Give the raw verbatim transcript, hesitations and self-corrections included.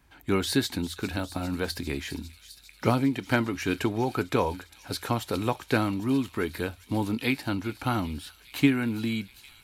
Your assistance could help our investigation. Driving to Pembrokeshire to walk a dog has cost a lockdown rules breaker more than eight hundred pounds. Kieran Lee